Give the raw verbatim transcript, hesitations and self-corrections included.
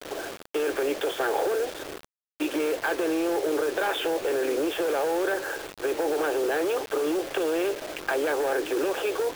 es el proyecto San Jones, y que ha tenido un retraso en el inicio de la obra de poco más de un año, producto de hallazgos arqueológicos